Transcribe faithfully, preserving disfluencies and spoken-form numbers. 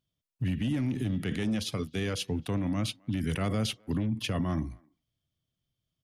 Vivían en pequeñas aldeas autónomas lideradas por un chamán.